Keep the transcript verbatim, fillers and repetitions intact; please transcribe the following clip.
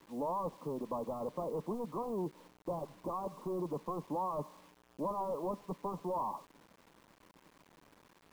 laws created by God. If I, if we agree that God created the first laws, what are what's the first law?